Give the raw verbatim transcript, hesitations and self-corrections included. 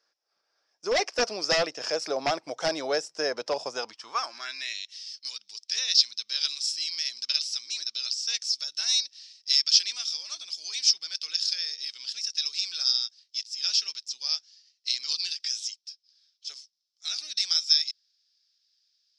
זה אולי קצת מוזר להתייחס לאומן כמו קניה ווסט בתור חוזר בתשובה, אומן מאוד בוטה, שמדבר על נושאים, מדבר על סמים, מדבר על סקס, ועדיין בשנים האחרונות אנחנו רואים שהוא באמת הולך ומכניס את אלוהים ליצירה שלו בצורה מאוד מרכזית. עכשיו, אנחנו יודעים מה זה...